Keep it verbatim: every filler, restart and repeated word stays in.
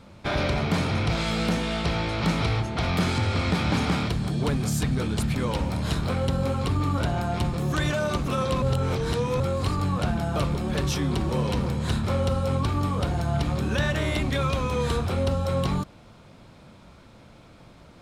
When the signal is pure, freedom flow, a perpetual letting go.